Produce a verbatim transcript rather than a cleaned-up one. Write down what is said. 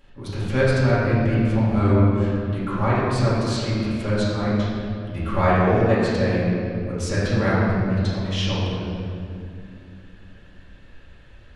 It was the first time he had been from home, and he cried himself to sleep the first night, and he cried all the next day, when sent around with meat on his shoulder.